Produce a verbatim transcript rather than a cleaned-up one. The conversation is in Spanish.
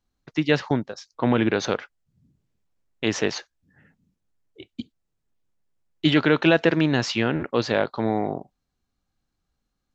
Pastillas juntas, como el grosor, es eso. Y, y yo creo que la terminación, o sea, como